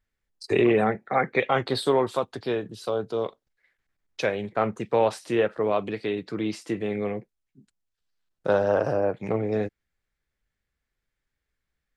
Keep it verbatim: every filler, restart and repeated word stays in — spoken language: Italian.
Sì, an- anche, anche solo il fatto che di solito, cioè in tanti posti è probabile che i turisti vengono, eh, non mi viene-